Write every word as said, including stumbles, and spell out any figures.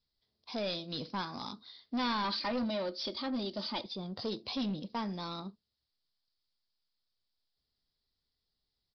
配米饭了。那还有没有其他的一个海鲜可以配米饭呢？